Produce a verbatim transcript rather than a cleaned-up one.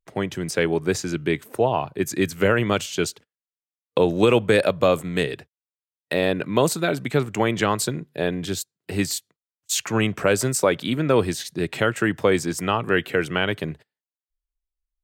point to and say, well, this is a big flaw. It's it's very much just a little bit above mid. And most of that is because of Dwayne Johnson and just his screen presence. Like, even though his the character he plays is not very charismatic, and